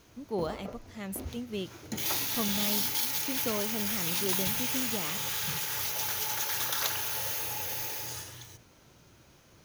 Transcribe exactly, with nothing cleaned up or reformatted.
của Epoch Times tiếng Việt. Hôm nay, chúng tôi hân hạnh gửi đến quý khán giả